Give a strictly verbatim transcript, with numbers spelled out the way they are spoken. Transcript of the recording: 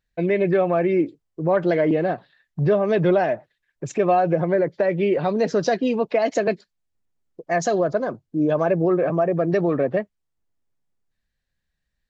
बंदे ने जो हमारी वॉट लगाई है ना, जो हमें धुला है, उसके बाद हमें लगता है कि हमने सोचा कि वो कैच अगर, ऐसा हुआ था ना कि हमारे बोल रहे हमारे बंदे बोल रहे थे